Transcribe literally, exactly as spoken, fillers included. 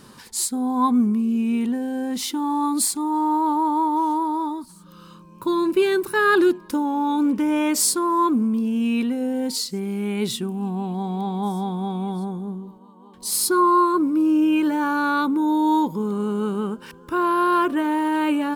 cent mille chansons. Quand viendra le temps des cent mille saisons, cent mille amoureux, pareils à